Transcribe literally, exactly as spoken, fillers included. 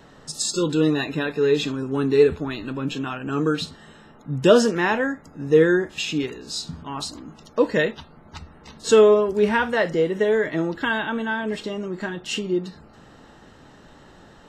still doing that calculation with one data point and a bunch of knotted numbers. Doesn't matter. There she is. Awesome. Okay. So we have that data there, and we kind of, I mean, I understand that we kind of cheated